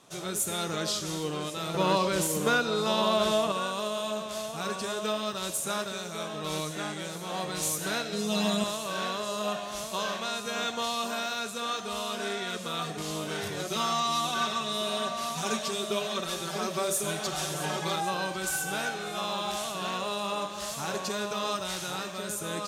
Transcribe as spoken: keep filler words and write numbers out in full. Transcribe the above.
با بسم الله هر که دارد سر همراهی ما بسم الله آمده ماه عزاداری محبوب خدا هر که دارد حوث کربلا بسم الله هر که دارد حوث